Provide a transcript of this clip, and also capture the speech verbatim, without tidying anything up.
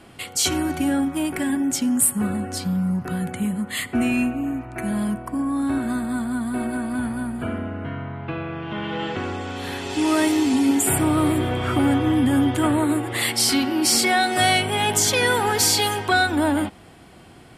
手中的感情线只有巴着你甲我，阮雨伞分两段，是谁的手心放啊？